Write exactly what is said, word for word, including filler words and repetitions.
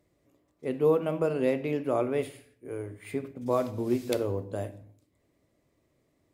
ये दो number red hills always shift बहुत बुरी तरह होता है।